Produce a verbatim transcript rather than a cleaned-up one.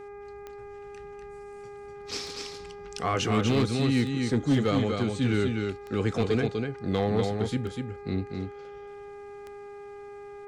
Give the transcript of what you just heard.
Ah, je me ah, demande si Senku il va inventer aussi le, le, le riz cantonais. Non, non, c'est possible. possible. Mmh, mmh.